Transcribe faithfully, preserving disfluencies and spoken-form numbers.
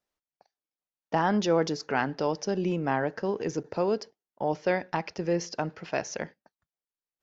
Dan George's granddaughter Lee Maracle is a poet, author, activist and professor.